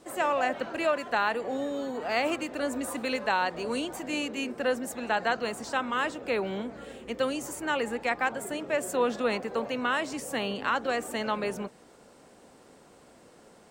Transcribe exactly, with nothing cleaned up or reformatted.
Esse é o alerta prioritário, o R de transmissibilidade, o índice de, de transmissibilidade da doença está mais do que um, então isso sinaliza que a cada cem pessoas doentes, então tem mais de cem adoecendo ao mesmo tempo.